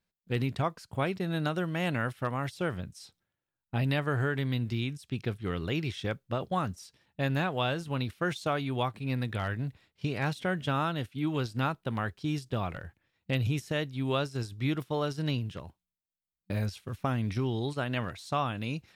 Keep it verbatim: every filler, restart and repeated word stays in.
but he talks quite in another manner from our servants. I never heard him indeed speak of your ladyship but once, and that was when he first saw you walking in the garden. He asked our John if you was not the Marquis's daughter, and he said you was as beautiful as an angel. As for fine jewels, I never saw any,